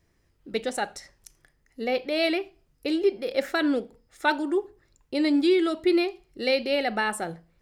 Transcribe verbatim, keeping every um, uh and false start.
ɓe cosat leyɗele e liɗɗe e fannu fagudu ina jiilo pine leyɗele basal